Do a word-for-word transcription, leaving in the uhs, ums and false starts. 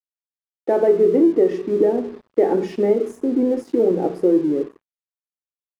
Dabei gewinnt der Spieler, der am schnellsten die Mission absolviert.